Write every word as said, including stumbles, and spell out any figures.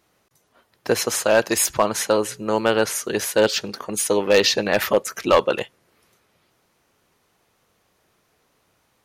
The society sponsors numerous research and conservation efforts globally.